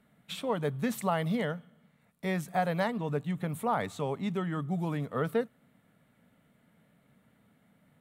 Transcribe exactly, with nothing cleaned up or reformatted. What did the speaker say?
sure that this line here is at an angle that you can fly. So either you're Googling Earth it,